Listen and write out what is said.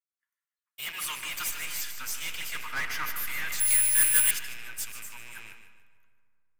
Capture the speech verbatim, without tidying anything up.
Ebenso geht es nicht, dass jegliche Bereitschaft fehlt, die Entsenderichtlinie zu reformieren.